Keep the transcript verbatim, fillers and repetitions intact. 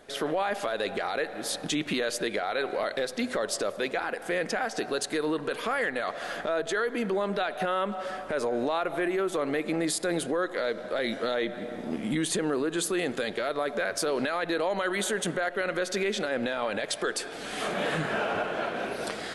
For Wi-Fi, they got it. G P S, they got it. S D card stuff, they got it. Fantastic. Let's get a little bit higher now. Uh, Jerry B Blum dot com has a lot of videos on making these things work. I, I, I used him religiously, and thank God like that. So now I did all my research and background investigation. I am now an expert.